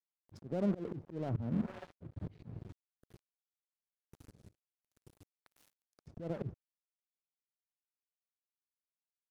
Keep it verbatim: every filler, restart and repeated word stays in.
Sekarang kalau istilahan, secara